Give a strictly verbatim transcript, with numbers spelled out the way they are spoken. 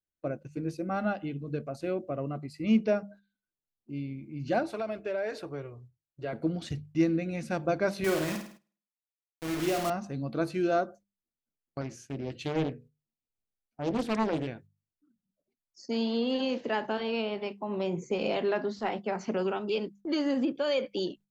para este fin de semana, irnos de paseo para una piscinita y, y ya solamente era eso, pero ya como se extienden esas vacaciones, un día más en otra ciudad, pues sería chévere. A mí me suena la idea. Sí, trata de, de convencerla, tú sabes que va a ser otro ambiente. Necesito de ti.